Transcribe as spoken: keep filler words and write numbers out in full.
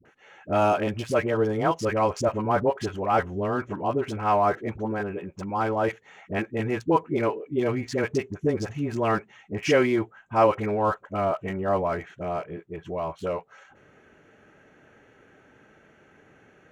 Uh, and just like everything else, like all the stuff in my books is what I've learned from others and how I've implemented it into my life. And in his book, you know, you know, he's going to take the things that he's learned and show you how it can work uh, in your life uh, as well. So